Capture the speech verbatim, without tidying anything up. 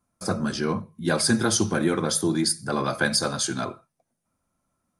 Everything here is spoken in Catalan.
Estat Major i el Centre Superior d'Estudis de la Defensa Nacional.